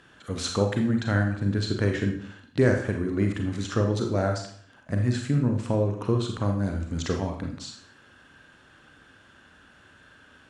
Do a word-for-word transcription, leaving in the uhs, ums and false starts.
Of skulking retirement and dissipation, death had relieved him of his troubles at last, and his funeral followed close upon that of Mister Hawkins.